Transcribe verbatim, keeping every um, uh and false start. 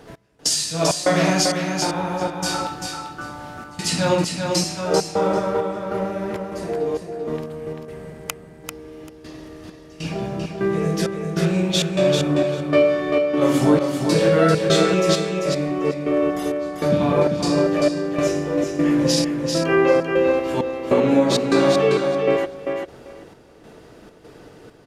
Star has passed to tell, tell, tell time to go, to go. Deep in the danger of what whatever trees, heart, heart, and this, this, for more.